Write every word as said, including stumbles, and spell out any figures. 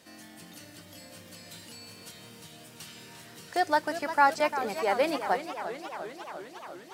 Good luck with your project, and if you have any questions,